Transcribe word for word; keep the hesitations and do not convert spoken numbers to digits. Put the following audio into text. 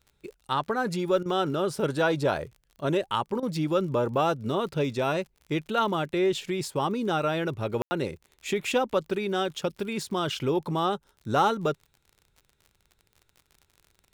આપણા જીવનમાં ન સર્જાઈ જાય, અને આપણું જીવન બરબાદ ન થઈ જાય, એટલા માટે શ્રી સ્વામિનારાયણ ભગવાને શિક્ષાપત્રીના છત્રીસમા શ્લોકમાં લાલ બત્તી